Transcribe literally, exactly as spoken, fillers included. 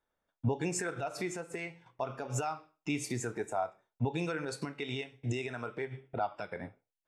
Booking सिर्फ दस फीसद से और कब्जा तीस फीसद के साथ। बुकिंग और इन्वेस्टमेंट के लिए दिए गए नंबर पे राब्ता करें।